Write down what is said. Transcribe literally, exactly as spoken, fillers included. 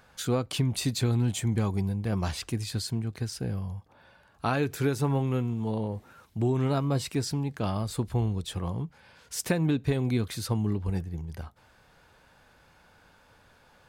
수와 김치전을 준비하고 있는데 맛있게 드셨으면 좋겠어요. 아유, 들에서 먹는 뭐 뭐는 안 맛있겠습니까? 소풍한 것처럼. 스탠 밀폐용기 역시 선물로 보내드립니다.